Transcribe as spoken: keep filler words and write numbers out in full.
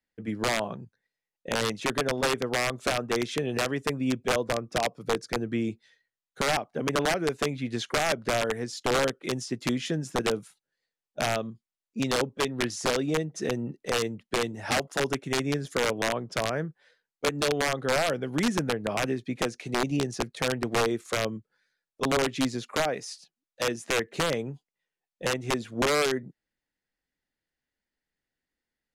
to be wrong. And you're going to lay the wrong foundation, and everything that you build on top of it's going to be corrupt. I mean, a lot of the things you described are historic institutions that have, um, you know, been resilient and, and been helpful to Canadians for a long time, but no longer are. And the reason they're not is because Canadians have turned away from the Lord Jesus Christ as their king and his word